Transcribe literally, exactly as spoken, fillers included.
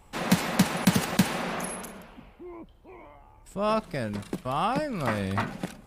Fucking finally.